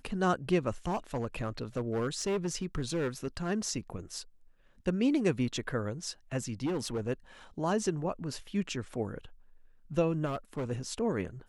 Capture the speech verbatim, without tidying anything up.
cannot give a thoughtful account of the war save as he preserves the time sequence. The meaning of each occurrence, as he deals with it, lies in what was future for it, though not for the historian.